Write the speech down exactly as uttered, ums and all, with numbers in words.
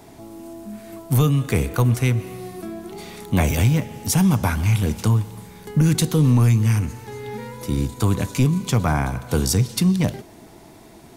Vương kể công thêm: ngày ấy giá mà bà nghe lời tôi, đưa cho tôi mười ngàn, thì tôi đã kiếm cho bà tờ giấy chứng nhận.